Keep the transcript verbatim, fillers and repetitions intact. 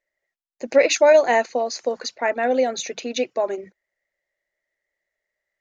The British Royal Air Force focused primarily on strategic bombing.